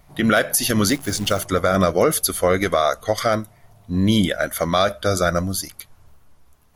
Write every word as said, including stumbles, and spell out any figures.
Dem Leipziger Musikwissenschaftler Werner Wolf zufolge war Kochan nie ein Vermarkter seiner Musik.